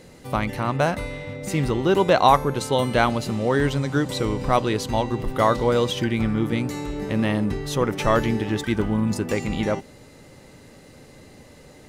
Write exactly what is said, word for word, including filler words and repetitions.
Fine combat. Seems a little bit awkward to slow him down with some warriors in the group, so probably a small group of gargoyles shooting and moving, and then sort of charging to just be the wounds that they can eat up.